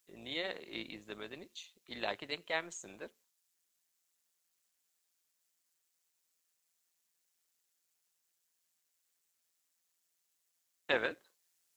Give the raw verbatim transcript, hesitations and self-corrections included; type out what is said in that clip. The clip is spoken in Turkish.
Niye e, izlemedin hiç? İlla ki denk gelmişsindir. Evet.